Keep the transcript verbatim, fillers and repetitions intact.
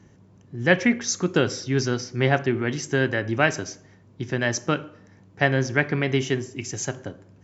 Electric scooters users may have to register their devices if an expert panel's recommendations is accepted.